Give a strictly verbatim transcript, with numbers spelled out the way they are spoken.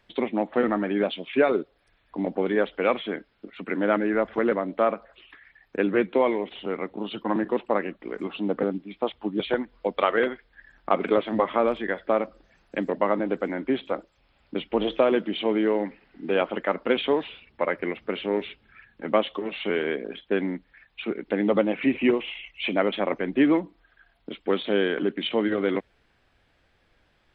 ministros no fue una medida social, como podría esperarse. Su primera medida fue levantar el veto a los eh, recursos económicos para que los independentistas pudiesen otra vez abrir las embajadas y gastar en propaganda independentista. Después está el episodio de acercar presos para que los presos eh, vascos eh, estén teniendo beneficios sin haberse arrepentido. Después eh, el episodio de los